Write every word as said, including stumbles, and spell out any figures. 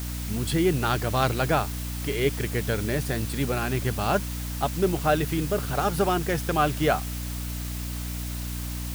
مجھے یہ ناگوار لگا کہ ایک کرکٹر نے سنچری بنانے کے بعد اپنے مخالفین پر خراب زبان کا استعمال کیا۔